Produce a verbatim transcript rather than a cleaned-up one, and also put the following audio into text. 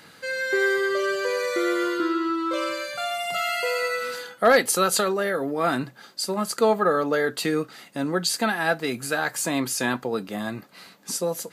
Alright, so that's our layer one. So let's go over to our layer two, and we're just going to add the exact same sample again. So let's